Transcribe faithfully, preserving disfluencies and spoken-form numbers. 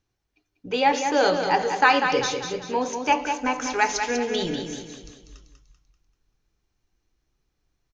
They are served as a side dish with most Tex-Mex restaurant meals.